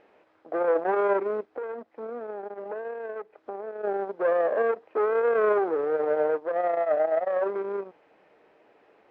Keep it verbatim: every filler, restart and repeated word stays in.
Gomori tanto